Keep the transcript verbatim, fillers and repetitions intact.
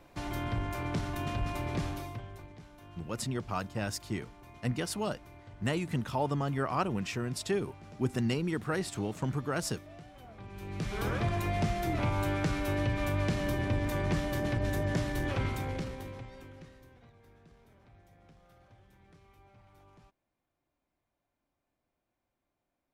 What's in your podcast queue. And guess what? Now you can call them on your auto insurance too with the Name Your Price tool from Progressive.